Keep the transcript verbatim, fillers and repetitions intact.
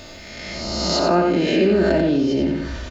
Фильм «Комедия».